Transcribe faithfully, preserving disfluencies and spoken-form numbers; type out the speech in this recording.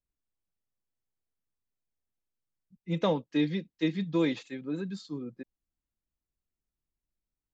Então, teve, teve dois, teve dois absurdos.